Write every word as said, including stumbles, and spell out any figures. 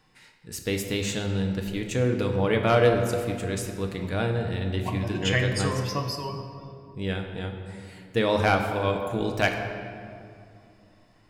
space station in the future. Don't worry about it. It's a futuristic looking gun, and if One you didn't recognize it, of some sort. Yeah, yeah. They all have uh, cool tech.